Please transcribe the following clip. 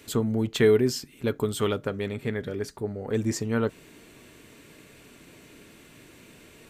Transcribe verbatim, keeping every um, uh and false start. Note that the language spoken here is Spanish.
son muy chéveres y la consola también en general es como el diseño de la